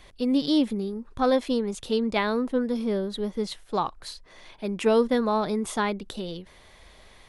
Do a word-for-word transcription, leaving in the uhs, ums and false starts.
In the evening, Polyphemus came down from the hills with his flocks, and drove them all inside the cave.